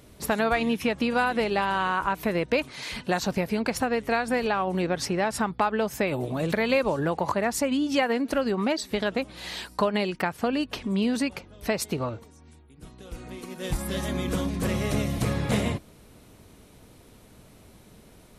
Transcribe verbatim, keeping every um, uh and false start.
Esta nueva iniciativa de la A C D P, la asociación que está detrás de la Universidad San Pablo C E U. El relevo lo cogerá Sevilla dentro de un mes, fíjate, con el Catholic Music Festival.